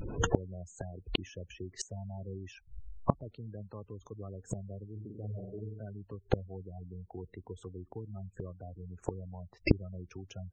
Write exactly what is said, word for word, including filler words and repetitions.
a szerb kisebbség számára is. A Pekingben tartózkodó Alexander Vučić állította, hogy Albánko Koszovói kormányfő a berlini folyamat tiránai csúcsán